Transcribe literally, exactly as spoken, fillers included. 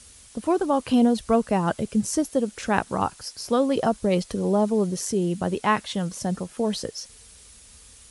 Before the volcanoes broke out, it consisted of trap rocks, slowly upraised to the level of the sea by the action of the central forces.